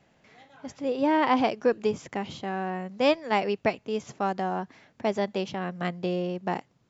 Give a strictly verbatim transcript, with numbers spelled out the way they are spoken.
yesterday ya I had group discussion then like we practice for the presentation on Monday but